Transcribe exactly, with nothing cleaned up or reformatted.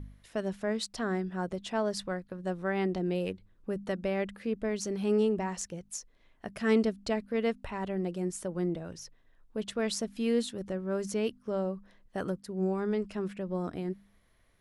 for the first time how the trellis work of the veranda made, with the bared creepers and hanging baskets, a kind of decorative pattern against the windows, which were suffused with a roseate glow that looked warm and comfortable and